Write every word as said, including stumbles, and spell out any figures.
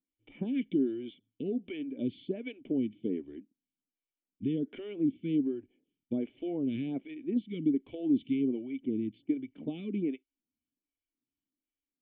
Packers opened a seven-point favorite. They are currently favored by four and a half. This is going to be the coldest game of the weekend. It's going to be cloudy and